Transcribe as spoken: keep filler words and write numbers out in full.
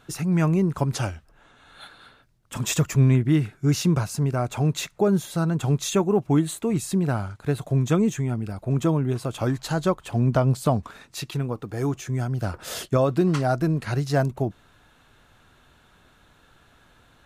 생명인 검찰. 정치적 중립이 의심받습니다. 정치권 수사는 정치적으로 보일 수도 있습니다. 그래서 공정이 중요합니다. 공정을 위해서 절차적 정당성 지키는 것도 매우 중요합니다. 여든 야든 가리지 않고